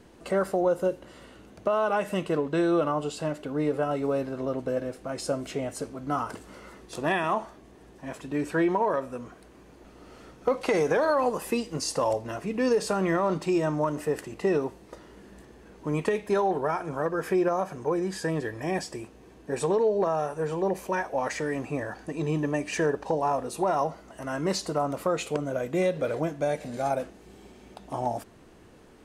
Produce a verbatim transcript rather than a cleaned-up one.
careful with it. But I think it'll do, and I'll just have to reevaluate it a little bit if by some chance it would not. So now, I have to do three more of them. Okay, there are all the feet installed. Now if you do this on your own T M one fifty-two, when you take the old rotten rubber feet off, and boy, these things are nasty, there's a little uh, there's a little flat washer in here that you need to make sure to pull out as well. And I missed it on the first one that I did, but I went back and got it all.